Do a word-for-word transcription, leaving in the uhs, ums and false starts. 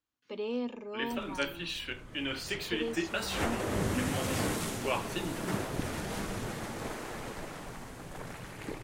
Pré-Roma. Les femmes affichent une sexualité assurée, voire féminine.